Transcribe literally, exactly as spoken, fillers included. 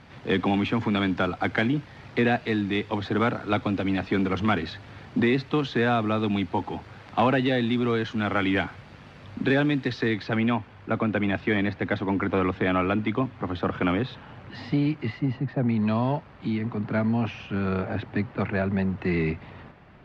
eh, como misión fundamental a Cali era el de observar la contaminación de los mares. De esto se ha hablado muy poco. Ahora ya el libro es una realidad. ¿Realmente se examinó la contaminación, en este caso concreto del Océano Atlántico, profesor Genovés? Sí, sí se examinó y encontramos uh, aspectos realmente